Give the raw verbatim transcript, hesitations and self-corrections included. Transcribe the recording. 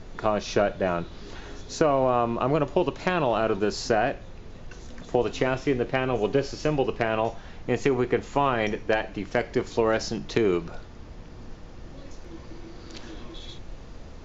cause shutdown. So um, I'm going to pull the panel out of this set, pull the chassis and the panel, we'll disassemble the panel and see if we can find that defective fluorescent tube.